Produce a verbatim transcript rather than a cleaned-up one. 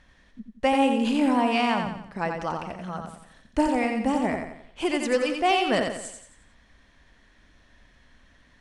"Bang, here I am," cried Blockhead Hans. "Better and better. It is really famous."